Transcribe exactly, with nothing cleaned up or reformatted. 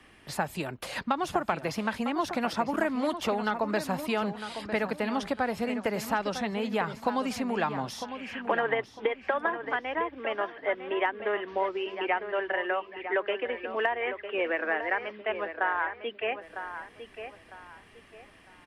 Vamos por partes. Imaginemos que nos aburre mucho una conversación, pero que tenemos que parecer interesados en ella. ¿Cómo disimulamos? Bueno, de, de todas maneras, menos eh, mirando el móvil, mirando el reloj, lo que hay que disimular es que verdaderamente nuestra psique